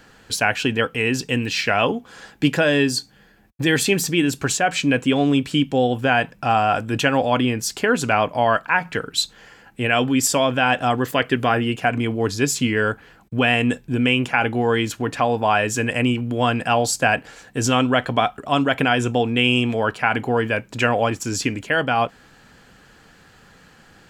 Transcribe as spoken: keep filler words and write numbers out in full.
actually there is in the show, because there seems to be this perception that the only people that uh, the general audience cares about are actors. You know, we saw that uh, reflected by the Academy Awards this year when the main categories were televised, and anyone else that is an unrec- unrecognizable name or category that the general audience doesn't seem to care about